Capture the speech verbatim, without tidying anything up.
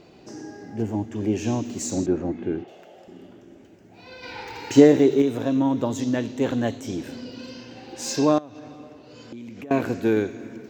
devant tous les gens qui sont devant eux. Pierre est vraiment dans une alternative. Soit il garde